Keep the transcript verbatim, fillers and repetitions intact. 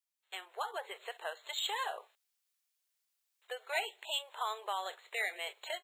And what was it supposed to show? The Great Ping Pong Ball Experiment took